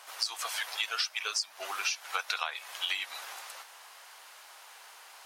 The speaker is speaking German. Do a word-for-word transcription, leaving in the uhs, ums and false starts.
So verfügt jeder Spieler symbolisch über drei Leben.